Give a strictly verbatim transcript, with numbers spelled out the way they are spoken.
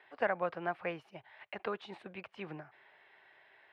работа на фейсе. Это очень субъективно.